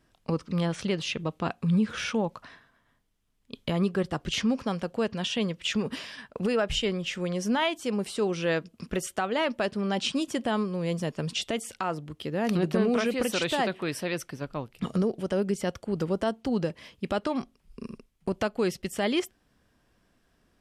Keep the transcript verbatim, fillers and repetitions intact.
Вот у меня следующая баба, у них шок. И они говорят, а почему к нам такое отношение? Почему? Вы вообще ничего не знаете, мы все уже представляем, поэтому начните там, ну, я не знаю, там, читать с азбуки, да? Они говорят, да мы уже прочитали. Еще такой советской закалки. Ну, вот а вы говорите, откуда? Вот оттуда. И потом вот такой специалист